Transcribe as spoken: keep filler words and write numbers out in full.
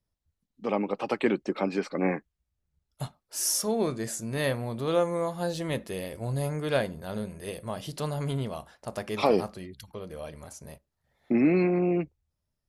ドラムが叩けるっていう感じですかね。あ、そうですね。もうドラムを始めてごねんぐらいになるんで、まあ人並みには叩けるかはい。なというところではありますね。うーん。